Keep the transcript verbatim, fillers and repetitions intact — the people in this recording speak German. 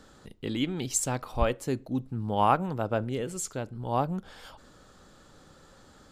Ihr Lieben, ich sage heute guten Morgen, weil bei mir ist es gerade morgen.